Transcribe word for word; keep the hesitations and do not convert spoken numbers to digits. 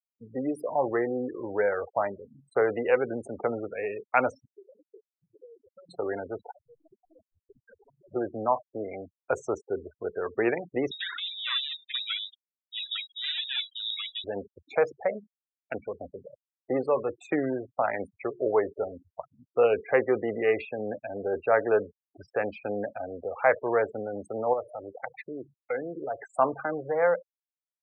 these are really rare findings. So the evidence in terms of a anesthetic, so we're going to just, who is not being assisted with their breathing, these then chest pain and shortness of breath. These are the two signs that you're always going to find. The tracheal deviation and the jugular distension and the hyperresonance and all that stuff is actually only like sometimes there,